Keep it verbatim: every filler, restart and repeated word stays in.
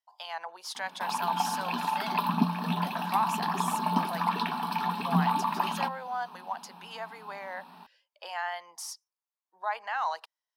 and we stretch ourselves so thin in the process. Like, we want to please everyone, we want to be everywhere, and right now, like,